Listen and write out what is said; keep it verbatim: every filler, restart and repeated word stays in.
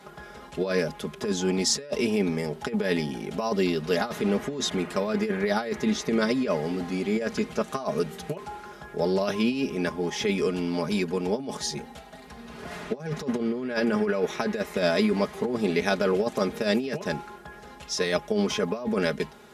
وتبتز نسائهم من قبل بعض ضعاف النفوس من كوادر الرعاية الاجتماعية ومديريات التقاعد. والله إنه شيء معيب ومخزي. وهل تظنون أنه لو حدث أي مكروه لهذا الوطن ثانية سيقوم شبابنا